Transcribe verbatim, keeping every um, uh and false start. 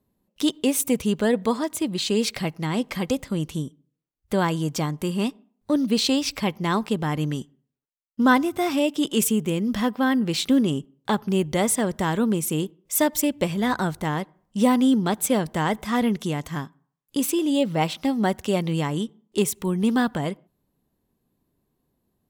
कि इस तिथि पर बहुत सी विशेष घटनाएं घटित हुई थीं। तो आइए जानते हैं उन विशेष घटनाओं के बारे में। मान्यता है कि इसी दिन भगवान विष्णु ने अपने दस अवतारों में से सबसे पहला अवतार यानी मत्स्य अवतार धारण किया था। इसीलिए वैष्णव मत के अनुयायी इस पूर्णिमा पर